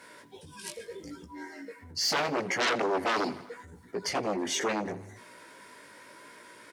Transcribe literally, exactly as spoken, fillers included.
Simon tried to evade, but Timmy restrained him.